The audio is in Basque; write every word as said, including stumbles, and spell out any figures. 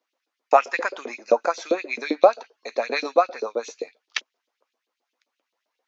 Partekaturik daukazue gidoi bat eta eredu bat edo beste.